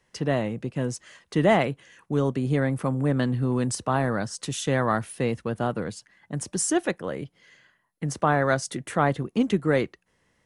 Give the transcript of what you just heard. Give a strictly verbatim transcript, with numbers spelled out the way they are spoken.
today, because today we'll be hearing from women who inspire us to share our faith with others, and specifically inspire us to try to integrate